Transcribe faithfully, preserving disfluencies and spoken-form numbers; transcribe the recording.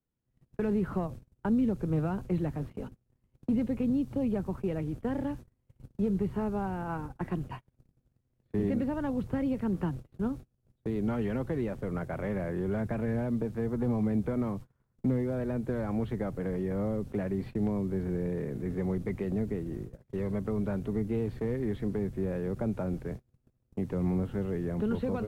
Pero dijo, a mí lo que me va es la canción. Y de pequeñito ya cogía la guitarra y empezaba a cantar. Sí. Y te empezaban a gustar y a cantantes, ¿no? Sí, no, yo no quería hacer una carrera. Yo la carrera empecé, de momento no, no iba adelante de la música, pero yo clarísimo desde, desde muy pequeño que, que ellos me preguntaban, ¿tú qué quieres ser? Y yo siempre decía, yo cantante. Y todo el mundo se reía un poco. Yo no sé cuántos